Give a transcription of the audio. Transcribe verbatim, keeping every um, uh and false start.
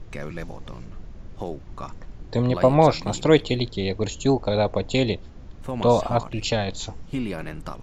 käy levoton. Houkka. Ты мне поможешь, настрой телеки. Я грустил, когда по теле, то отключается. Hiljainen talo.